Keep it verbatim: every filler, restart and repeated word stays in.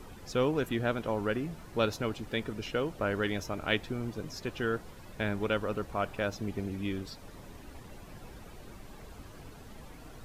So if you haven't already, let us know what you think of the show by rating us on iTunes and Stitcher and whatever other podcast medium you use.